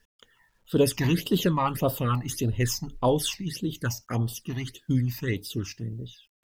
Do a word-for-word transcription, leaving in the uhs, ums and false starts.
Für das gerichtliche Mahnverfahren ist in Hessen ausschließlich das Amtsgericht Hünfeld zuständig.